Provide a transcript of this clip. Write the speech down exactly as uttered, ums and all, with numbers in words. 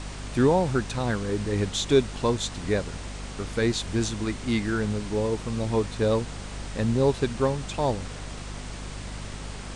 Through all her tirade, they had stood close together, her face visibly eager in the glow from the hotel, and Milt had grown taller.